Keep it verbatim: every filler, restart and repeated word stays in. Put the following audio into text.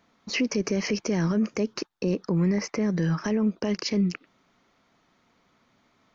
Il a ensuite été affecté à Rumtek et au monastère de Ralangpalchen.